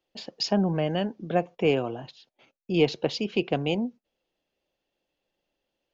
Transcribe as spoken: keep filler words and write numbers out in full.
S'anomenen bractèoles i, específicament,